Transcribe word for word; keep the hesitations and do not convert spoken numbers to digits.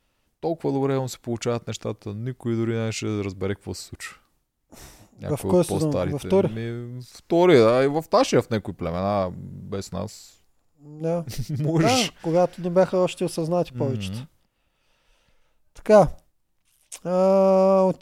толкова добре му се получават нещата, никой дори не ще разбере какво се случва. Някой в кой сезон? Във втори? Ми, втори, да, и в нашия в някои племена, без нас. Да. Можеш. Да, когато не бяха още осъзнати повечето. Mm-hmm. Така. А,